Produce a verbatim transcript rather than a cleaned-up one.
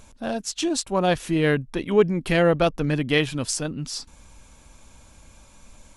That's just what I feared, that you wouldn't care about the mitigation of sentence.